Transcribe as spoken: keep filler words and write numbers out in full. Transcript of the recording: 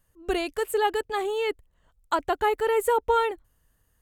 ब्रेकच लागत नाहीयेत. आता काय करायचं आपण?